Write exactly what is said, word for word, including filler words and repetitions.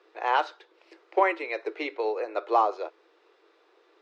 asked, pointing at the people in the plaza.